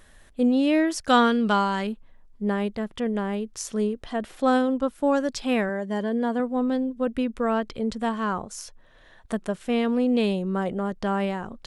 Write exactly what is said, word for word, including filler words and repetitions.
In years gone by, night after night sleep had flown before the terror that another woman would be brought into the house, that the family name might not die out.